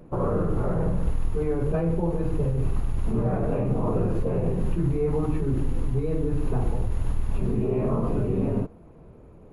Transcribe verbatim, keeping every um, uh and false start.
We are thankful this day. We are thankful this day to be able to be in this temple. To be able to be in